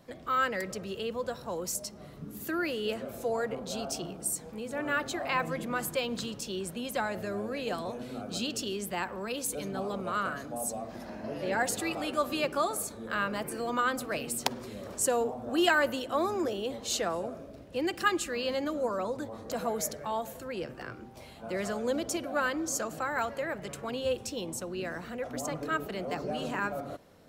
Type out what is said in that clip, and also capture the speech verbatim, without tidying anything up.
Honored to be able to host three Ford G Ts. These are not your average Mustang G Ts. These are the real G Ts that race in the Le Mans. They are street legal vehicles. Um, that's the Le Mans race. So we are the only show in the country and in the world to host all three of them. There is a limited run so far out there of the twenty eighteen, so we are one hundred percent confident that we have